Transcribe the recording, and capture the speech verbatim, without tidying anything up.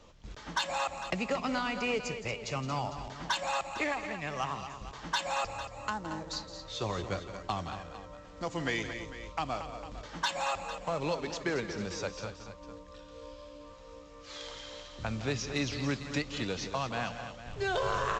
Have you got an idea to pitch or not? You're having a laugh. I'm out. Sorry, but I'm out. Not for me. I'm out. I have a lot of experience in this sector. And this is ridiculous. I'm out.